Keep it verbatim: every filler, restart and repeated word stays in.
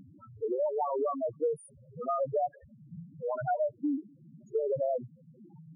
So they don't want to run like this and all of that. They want to have a beat. So they have